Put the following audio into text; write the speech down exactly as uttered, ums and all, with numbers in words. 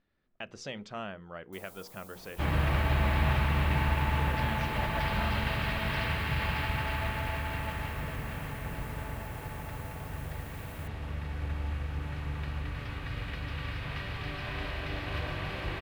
At the same time, right, we have this conversation.